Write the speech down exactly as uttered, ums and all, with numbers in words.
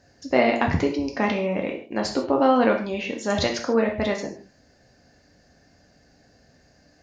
Své aktivní kariéry nastupoval rovněž za řeckou reprezentaci.